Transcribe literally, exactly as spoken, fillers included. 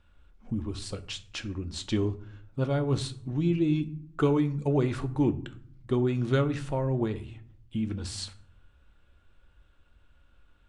We were such children still that I was really going away for good, going very far away, even as